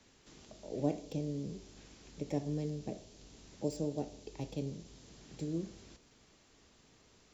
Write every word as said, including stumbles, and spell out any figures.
what can the government but also what I can do.